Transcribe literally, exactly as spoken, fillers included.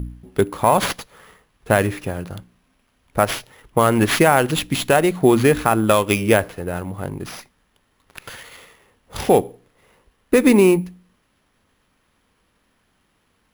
به کاست تعریف کردم. پس مهندسی ارزش بیشتر یک حوزه خلاقیته در مهندسی. خب ببینید